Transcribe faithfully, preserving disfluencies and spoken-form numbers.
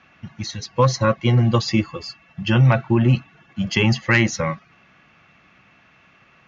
y su esposa tienen dos hijos, John Macaulay y James Fraser.